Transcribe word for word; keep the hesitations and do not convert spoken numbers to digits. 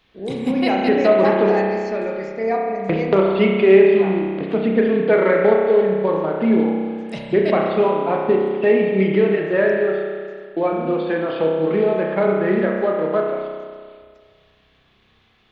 Uy, uy, ha empezado esto. Eso, lo que estoy aprendiendo. Esto sí que es un, esto sí que es un terremoto informativo. ¿Qué pasó hace seis millones de años cuando se nos ocurrió dejar de ir a cuatro patas?